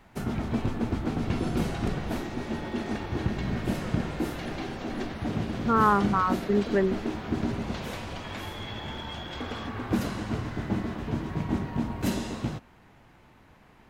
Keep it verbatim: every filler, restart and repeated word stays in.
हाँ हाँ बिल्कुल।